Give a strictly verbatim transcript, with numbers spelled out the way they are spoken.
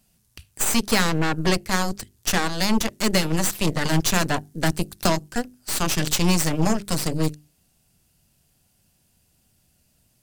Si chiama Blackout Challenge ed è una sfida lanciata da TikTok, social cinese molto seguito